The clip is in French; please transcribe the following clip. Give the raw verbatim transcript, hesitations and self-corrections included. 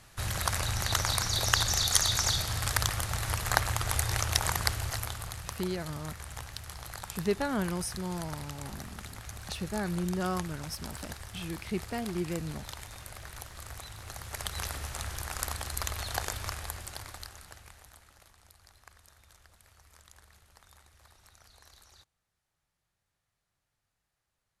Je fais un... Je fais pas un lancement... Je fais pas un énorme lancement en fait. Je crée pas l'événement.